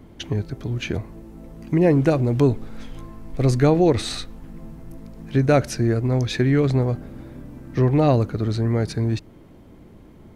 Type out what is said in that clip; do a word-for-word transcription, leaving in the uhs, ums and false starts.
Нет, ты получил. У меня недавно был разговор с редакцией одного серьезного журнала, который занимается инвестициями.